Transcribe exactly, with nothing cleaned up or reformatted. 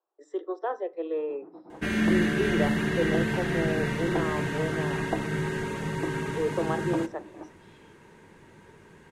circunstancia que le impida tener como una buena, eh, tomar bien esa clase.